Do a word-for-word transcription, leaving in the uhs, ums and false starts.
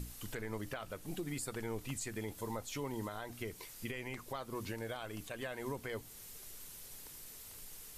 tutte le novità dal punto di vista delle notizie e delle informazioni, ma anche direi nel quadro generale italiano e europeo.